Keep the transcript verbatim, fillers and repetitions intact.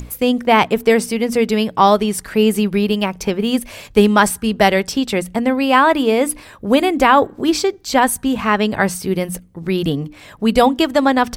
think that if their students are doing all these crazy reading activities, they must be better teachers. And the reality is, when in doubt, we should just be having our students reading. We don't give them enough